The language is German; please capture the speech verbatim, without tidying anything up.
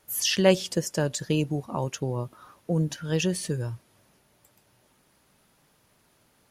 schlechtester Drehbuchautor und Regisseur.